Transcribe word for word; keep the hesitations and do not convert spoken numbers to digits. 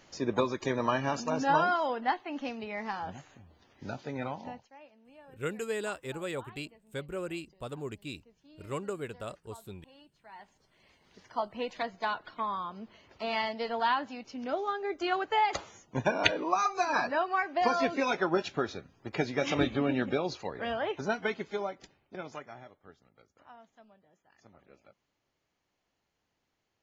See the bills that came to my house last no, month? No, nothing came to your house. Nothing, nothing at all. That's right. And Leo రెండు వేల ఇరవై ఒకటి ఫిబ్రవరి పదమూడుకి రెండో విడత వస్తుంది. It's called paytrust dot com and it allows you to no longer deal with this. I love that. No more bills. Plus you feel like a rich person because you got somebody doing your bills for you. Really? Doesn't that make you feel like, you know, it's like I have a person that does that. Oh, someone does that. Someone does that.